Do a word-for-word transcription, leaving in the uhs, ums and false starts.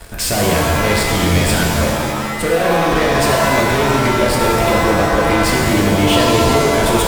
Saya Reski Mesanto. Saudara Kementerian Kesehatan mengklaim tujuh belas dari tiga puluh empat provinsi di Indonesia itu kasus